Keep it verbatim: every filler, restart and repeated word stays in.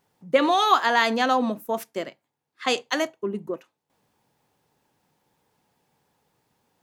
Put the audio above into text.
Demoowo alaa nyalawma foftere hay alet o liggoto.